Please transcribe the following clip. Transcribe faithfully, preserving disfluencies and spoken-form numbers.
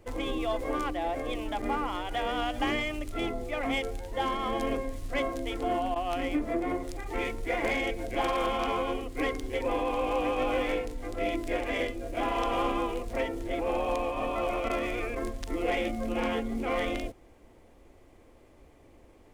See your father in the fatherland. Keep your head down, pretty boy. Keep your head down, pretty boy. Keep your head down, pretty boy. Late last night